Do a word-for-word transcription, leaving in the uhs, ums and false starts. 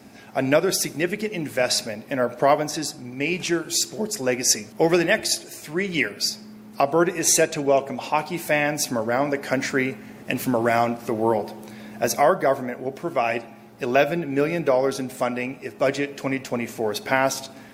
Another significant investment in our province's major sports legacy. Over the next three years, Alberta is set to welcome hockey fans from around the country and from around the world, as our government will provide eleven million dollars in funding if Budget twenty twenty-four is passed